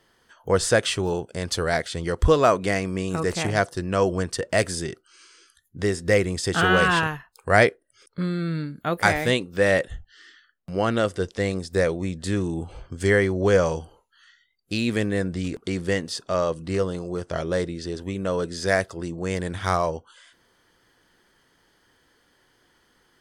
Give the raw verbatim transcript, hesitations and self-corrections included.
or sexual interaction. Your pullout game means okay. that you have to know when to exit this dating situation, ah. right? Mm, okay. I think that one of the things that we do very well, even in the events of dealing with our ladies, is we know exactly when and how